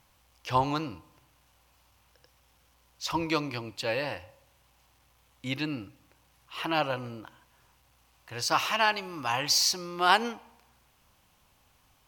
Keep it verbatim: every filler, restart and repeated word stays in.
경은 성경 경자에 일은 하나라는, 그래서 하나님 말씀만